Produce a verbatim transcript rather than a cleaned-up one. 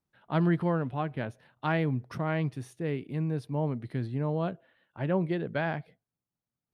I'm recording a podcast. I am trying to stay in this moment because you know what? I don't get it back.